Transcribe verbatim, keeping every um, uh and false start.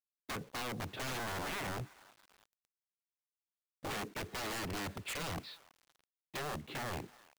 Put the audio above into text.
But by the time we're in, if they had half a chance, they would kill you.